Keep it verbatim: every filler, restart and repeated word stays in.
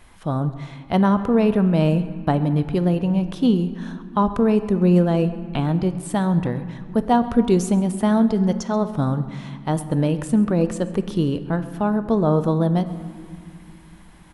phone, an operator may, by manipulating a key, operate the relay and its sounder without producing a sound in the telephone, as the makes and breaks of the key are far below the limit.